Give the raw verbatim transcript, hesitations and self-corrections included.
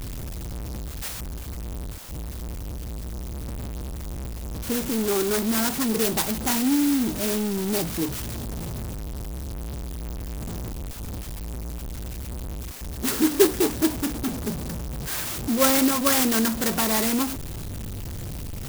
Sí, sí, no, no es nada sangrienta. Está en, en Netflix. Bueno, bueno, nos prepararemos